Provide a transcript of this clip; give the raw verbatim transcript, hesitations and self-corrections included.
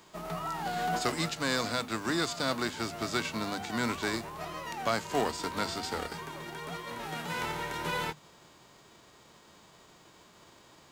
So each male had to re-establish his position in the community by force if necessary.